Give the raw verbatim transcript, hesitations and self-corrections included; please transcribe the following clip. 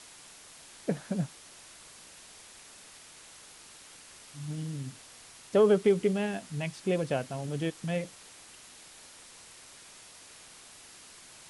हम्म, चलो fifty fifty में next के लिए बचाता हूँ मुझे इसमें।